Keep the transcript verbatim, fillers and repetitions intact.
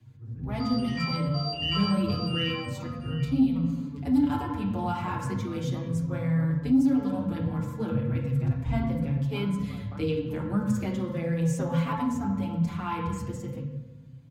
regimented, really ingrained strict routine. And then other people have situations where things are a little bit more fluid, right? They've got a pet, they've got kids, they, their work schedule varies. So having something tied to specific